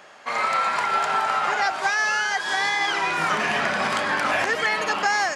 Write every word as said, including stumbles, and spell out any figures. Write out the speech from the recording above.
For the bridesmaids! Who's ready to go book?